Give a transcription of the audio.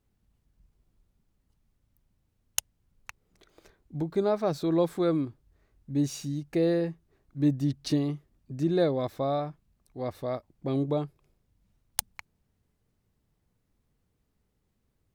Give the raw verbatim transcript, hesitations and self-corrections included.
Burkina Faso lɔ́fʉ́ɛ́m be si kɛ́ be di tsɛn dílɛ wàfa kpaŋ gbá.